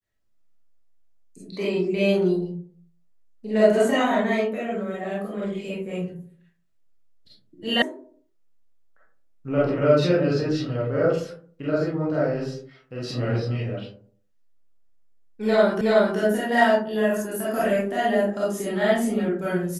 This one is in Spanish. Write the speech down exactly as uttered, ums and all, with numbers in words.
de Lenny. Y los dos trabajaban ahí, pero no era como el jefe. La, La primera opción es el señor Bert y la segunda es el señor Smithers. no, no, entonces la, la respuesta correcta es la opcional, señor Burns.